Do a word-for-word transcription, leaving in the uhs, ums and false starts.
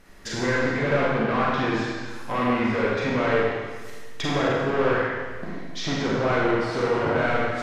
So we're going to be cutting out the notches on these uh, two by two by four sheets of plywood. So we'll have